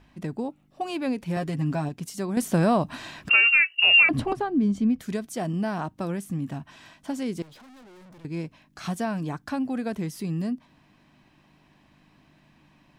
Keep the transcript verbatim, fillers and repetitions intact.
되고 홍위병이 돼야 되는가 이렇게 지적을 했어요. 총선 민심이 두렵지 않나 압박을 했습니다. 사실 이제 현역 의원들에게 가장 약한 고리가 될 수 있는